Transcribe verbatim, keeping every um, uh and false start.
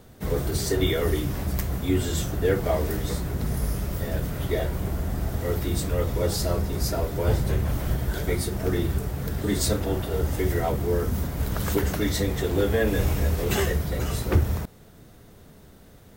what the city already uses for their boundaries. And you got northeast, northwest, southeast, southwest, and it makes it pretty pretty simple to figure out where which precinct you live in and, and those type of things. So.